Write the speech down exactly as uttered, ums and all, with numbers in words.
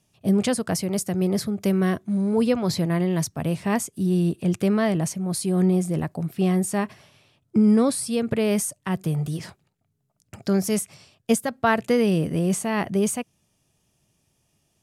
En muchas ocasiones también es un tema muy emocional en las parejas y el tema de las emociones, de la confianza, no siempre es atendido. Entonces, esta parte de, de esa, de esa